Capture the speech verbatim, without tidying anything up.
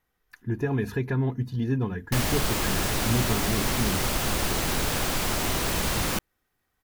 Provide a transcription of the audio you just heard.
Le terme est fréquemment utilisé dans la culture populaire, notamment au cinéma.